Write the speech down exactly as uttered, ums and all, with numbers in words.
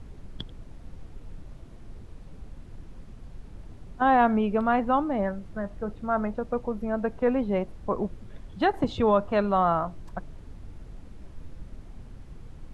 Ai, amiga, mais ou menos, né? Porque ultimamente eu tô cozinhando daquele jeito. Pô, o- Já assistiu aquela